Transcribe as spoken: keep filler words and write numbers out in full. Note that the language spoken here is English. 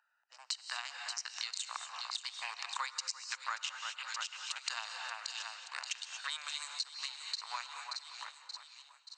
Today, as the astronomers speaking of the greatest depression, today, we are just three millions of leagues away.